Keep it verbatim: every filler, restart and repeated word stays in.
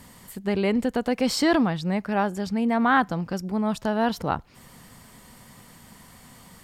Pasidalinti tą tokią širmą, žinai, kurios dažnai nematom, kas būna už tą verslą.